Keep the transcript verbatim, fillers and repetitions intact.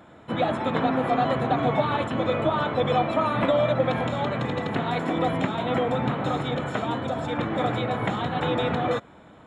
아직도 눈앞에 선한데 대답해 why 침묵은 꽉 baby don't cry 노래 보면서 너를 그리는 sky to the sky 내 몸은 안 떨어지는 트락 끝없이 미끄러지는 사인 난 이미 너를